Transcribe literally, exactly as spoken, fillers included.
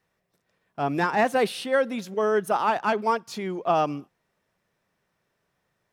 Um, now, as I share these words, I, I want to um,